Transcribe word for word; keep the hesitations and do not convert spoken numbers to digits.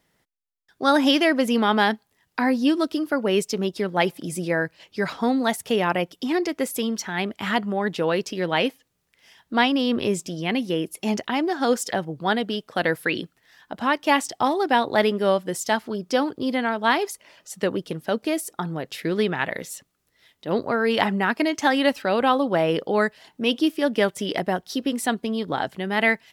Well, hey there, busy mama. Are you looking for ways to make your life easier, your home less chaotic, and at the same time add more joy to your life? My name is Deanna Yates, and I'm the host of Wanna Be Clutter-Free, a podcast all about letting go of the stuff we don't need in our lives so that we can focus on what truly matters. Don't worry, I'm not going to tell you to throw it all away or make you feel guilty about keeping something you love, no matter